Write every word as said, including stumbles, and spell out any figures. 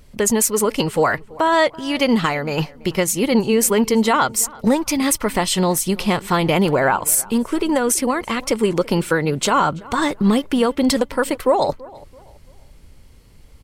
business was looking for. But you didn't hire me because you didn't use LinkedIn Jobs. LinkedIn has professionals you can't find anywhere else, including those who aren't actively looking for a new job, but might be open to the perfect role.